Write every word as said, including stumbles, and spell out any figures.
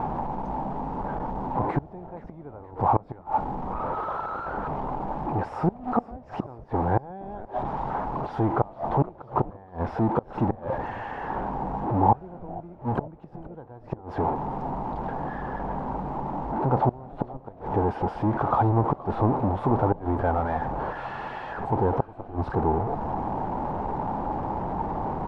急展開すぎるだろうと話が。いや、スイカ大好きなんですよね。スイカとにかくね、スイカ好きで周りがドン引きするぐらい大好きなんですよ。なんか友達となんか言ってですね、スイカ買いまくってそのもうすぐ食べてるみたいなねことやったことあるんですけど、